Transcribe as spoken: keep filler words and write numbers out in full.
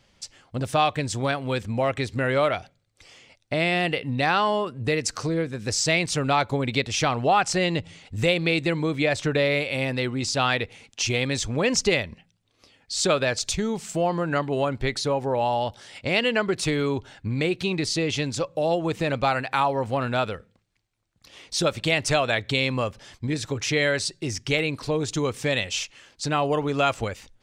when the Falcons went with Marcus Mariota. And now that it's clear that the Saints are not going to get Deshaun Watson, they made their move yesterday and they re-signed Jameis Winston. So that's two former number one picks overall and a number two making decisions all within about an hour of one another. So if you can't tell, that game of musical chairs is getting close to a finish. So now what are we left with?